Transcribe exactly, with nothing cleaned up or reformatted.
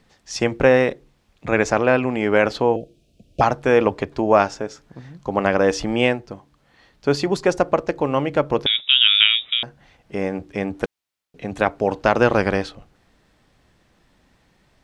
siempre regresarle al universo parte de lo que tú haces, uh-huh. como en agradecimiento. Entonces sí busqué esta parte económica, pero en, entre, entre aportar de regreso.